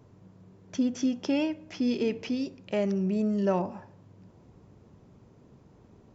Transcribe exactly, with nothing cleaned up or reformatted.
T T K P A P and MinLaw